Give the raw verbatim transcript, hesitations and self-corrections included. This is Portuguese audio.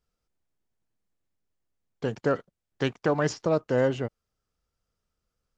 Tem que ter, tem que ter uma estratégia.